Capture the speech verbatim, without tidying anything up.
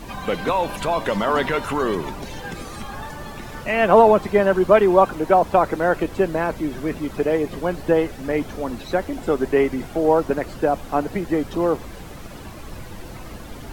The Golf Talk America crew. And hello once again, everybody. Welcome to Golf Talk America. Tim Matthews with you today. It's Wednesday, May twenty-second, so the day before the next step on the P G A Tour